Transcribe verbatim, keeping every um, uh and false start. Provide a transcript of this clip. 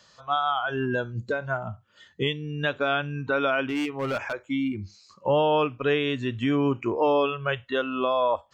ما علمتنا إنك أنت العليم الحكيم. All praise is due to Almighty Allah,